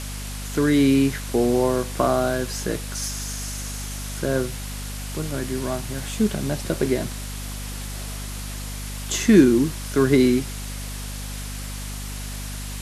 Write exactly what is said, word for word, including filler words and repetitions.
three, four, five, six, seven. What did I do wrong here? Shoot, I messed up again. Two, three,